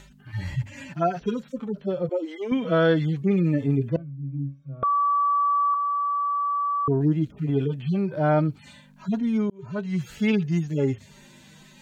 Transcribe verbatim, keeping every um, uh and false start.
Uh, so let's talk about, uh, about you. Uh, you've been in the gas business uh, already, truly a legend. Um, how do you how do you feel these days?